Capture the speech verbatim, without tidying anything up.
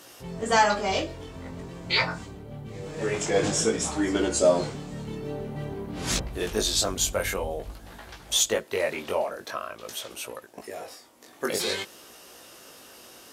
Is that okay? Yeah. Great guy just said he's three minutes out. This is some special stepdaddy-daughter time of some sort. Yes. Pretty safe.